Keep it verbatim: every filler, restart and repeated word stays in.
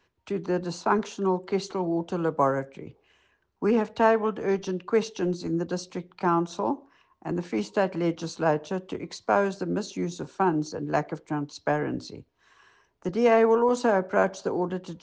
to the dysfunctional Kestrel Water Laboratory. We have tabled urgent questions in the District Council and the Free State Legislature to expose the misuse of funds and lack of transparency. The D A will also approach the Auditor